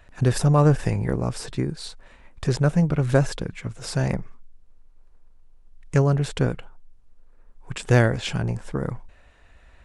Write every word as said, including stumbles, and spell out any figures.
and if some other thing your love seduce, 'tis nothing but a vestige of the same, ill understood, which there is shining through.